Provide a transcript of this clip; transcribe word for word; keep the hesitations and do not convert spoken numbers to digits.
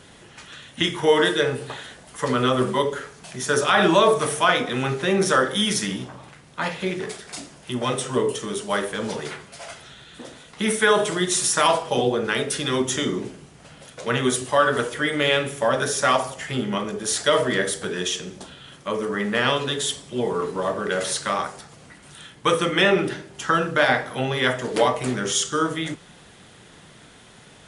He quoted and from another book, he says, "I love the fight, and when things are easy, I hate it," he once wrote to his wife Emily. He failed to reach the South Pole in nineteen oh two when he was part of a three-man farthest south team on the discovery expedition of the renowned explorer Robert F. Scott. But the men turned back only after walking their scurvy